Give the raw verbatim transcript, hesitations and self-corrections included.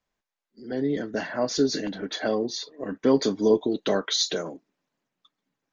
Many of the houses and hotels are built of local dark stone.